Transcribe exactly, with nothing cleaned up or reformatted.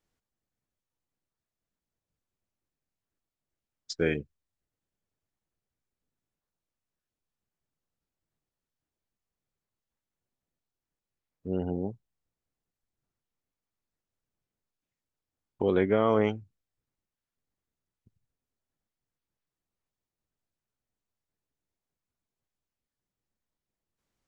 Sei. Uhum. Pô, legal, hein?